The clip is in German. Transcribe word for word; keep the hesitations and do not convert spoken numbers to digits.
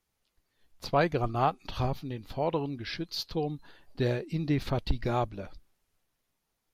Zwei Granaten trafen den vorderen Geschützturm der "Indefatigable".